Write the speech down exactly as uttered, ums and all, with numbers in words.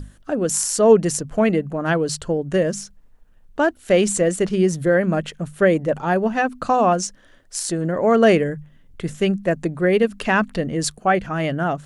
I was so disappointed when I was told this, but Fay says that he is very much afraid that I will have cause, sooner or later, to think that the grade of captain is quite high enough.